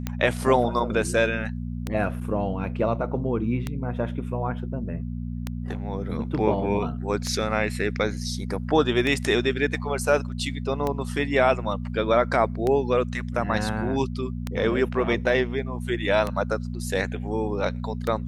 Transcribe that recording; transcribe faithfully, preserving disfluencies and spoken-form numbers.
É From o nome da série, né? É, From. Aqui ela tá como Origem, mas acho que From acha também. Demorou. Muito Pô, bom, vou, vou adicionar isso aí pra assistir. Então, pô, deveria ter, eu deveria ter conversado contigo então no, no feriado, mano. Porque agora acabou, agora o tempo tá mais Ah, curto. E aí eu ia aproveitar e ver no feriado, mas tá tudo certo. Eu vou encontrar um